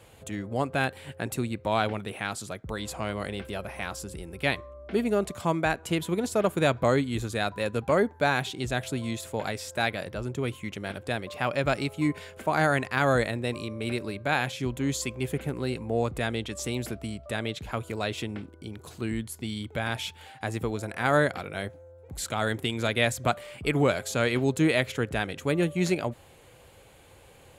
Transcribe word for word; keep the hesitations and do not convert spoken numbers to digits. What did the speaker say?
do want that until you buy one of the houses like Breeze Home or any of the other houses in the game. Moving on to combat tips, we're going to start off with our bow users out there. The bow bash is actually used for a stagger. It doesn't do a huge amount of damage. However, if you fire an arrow and then immediately bash, you'll do significantly more damage. It seems that the damage calculation includes the bash as if it was an arrow. I don't know, Skyrim things, I guess, but it works. So it will do extra damage. When you're using a